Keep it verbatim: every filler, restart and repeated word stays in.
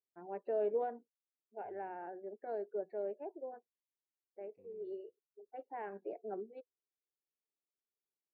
ở ngoài trời luôn, gọi là giếng trời, cửa trời hết luôn. Đấy thì Ừm. khách hàng tiện ngắm view.